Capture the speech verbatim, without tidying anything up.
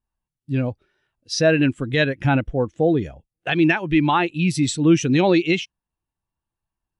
you know, set it and forget it kind of portfolio. I mean, that would be my easy solution. The only issue